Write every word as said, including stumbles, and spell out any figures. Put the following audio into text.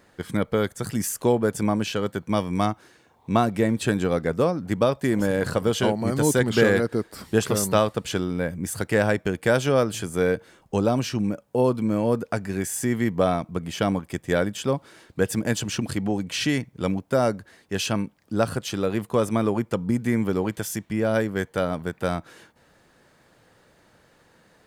לפני הפרק, צריך לזכור בעצם מה משרת את מה ומה, מה הגיים צ'יינג'ר הגדול. דיברתי עם חבר שמתעסק ב... יש לו סטארט-אפ של משחקי הייפר קאז'ואל, שזה עולם שהוא מאוד מאוד אגרסיבי בגישה המרקטיאלית שלו. בעצם אין שם שום חיבור רגשי למותג, יש שם לחץ של לריב כל הזמן, להוריד את הבידים ולהוריד את ה-סי פי איי ואת ה... ואת ה...